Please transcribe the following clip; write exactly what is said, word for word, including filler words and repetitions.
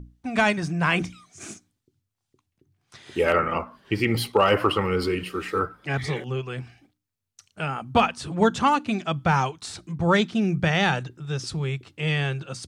guy in his nineties. Yeah, I don't know. He seems spry for someone his age for sure. Absolutely. Uh, but we're talking about Breaking Bad this week, and a